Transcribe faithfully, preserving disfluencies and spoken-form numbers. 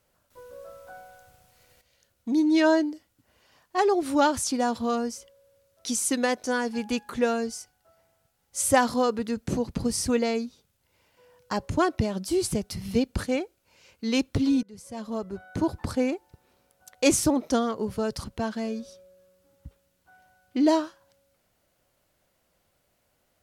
Mignonne, allons voir si la rose, qui ce matin avait déclose sa robe de pourpre au soleil, a point perdu cette véprée, les plis de sa robe pourprée et son teint au vôtre pareil. Là,